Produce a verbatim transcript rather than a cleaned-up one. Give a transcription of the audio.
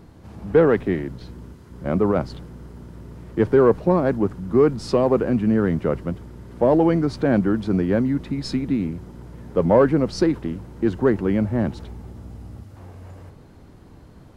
barricades, and the rest. If they're applied with good, solid engineering judgment, following the standards in the M U T C D, the margin of safety is greatly enhanced.